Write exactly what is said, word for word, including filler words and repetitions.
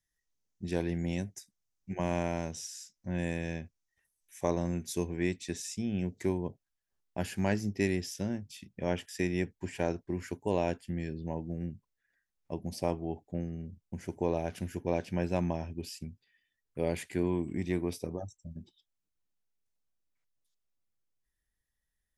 de alimento, mas é, falando de sorvete assim, o que eu acho mais interessante, eu acho que seria puxado para o chocolate mesmo, algum, algum sabor com, com chocolate, um chocolate mais amargo, assim. Eu acho que eu iria gostar bastante.